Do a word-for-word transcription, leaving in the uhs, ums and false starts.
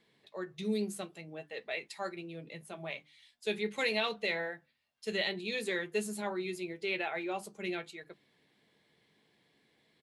or doing something with it by targeting you in, in some way. So if you're putting out there to the end user, this is how we're using your data. Are you also putting out to your